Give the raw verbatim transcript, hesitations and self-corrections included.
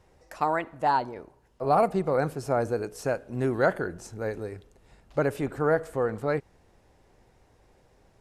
Current value. A lot of people emphasize that it set new records lately, but if you correct for inflation,